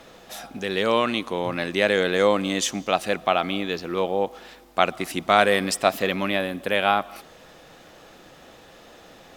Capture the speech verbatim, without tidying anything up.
de León y con el Diario de León, y es un placer para mí, desde luego, participar en esta ceremonia de entrega